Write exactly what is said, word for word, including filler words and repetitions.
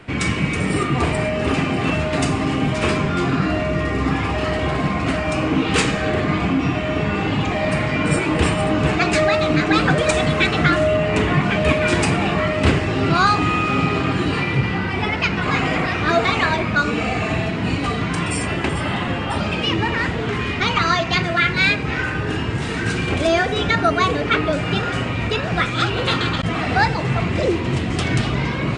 Vượt qua thử thách được chín chín quả với một